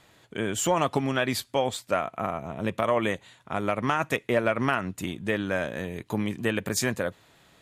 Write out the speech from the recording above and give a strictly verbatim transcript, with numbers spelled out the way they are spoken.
Eh, suona come una risposta a, alle parole allarmate e allarmanti del, eh, com- del Presidente della